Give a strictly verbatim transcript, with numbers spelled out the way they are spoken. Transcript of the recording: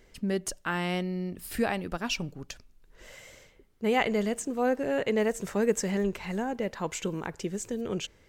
mit ein für eine Überraschung gut? Naja, in der letzten Folge, in der letzten Folge zu Helen Keller, der taubstummen Aktivistin und